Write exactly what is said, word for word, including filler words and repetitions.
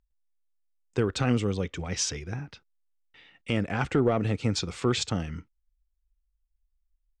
there were times where I was like, do I say that? And after Robin had cancer the first time,